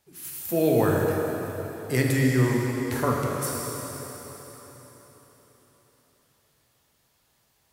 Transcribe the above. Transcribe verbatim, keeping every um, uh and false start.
forward into your purpose.